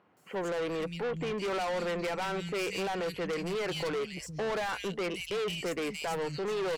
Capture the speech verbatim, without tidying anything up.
Vladimir Putin dio la orden de avance la noche del miércoles, hora del este de Estados Unidos,